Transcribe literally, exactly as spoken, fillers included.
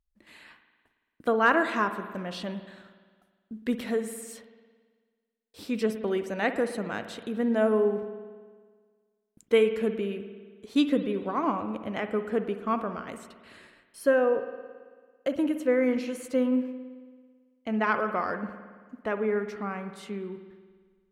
The latter half of the mission, because he just believes in Echo so much, even though they could be, he could be wrong and Echo could be compromised. So I think it's very interesting in that regard that we are trying to